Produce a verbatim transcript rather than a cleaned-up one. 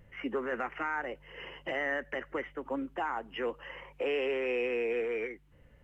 si doveva fare eh, per questo contagio. E